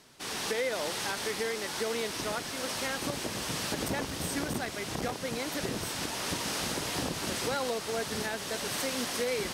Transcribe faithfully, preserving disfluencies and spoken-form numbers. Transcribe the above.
bail after hearing that Joni and Shotzi was cancelled, attempted suicide by jumping into this. As well, local legend has it that the same day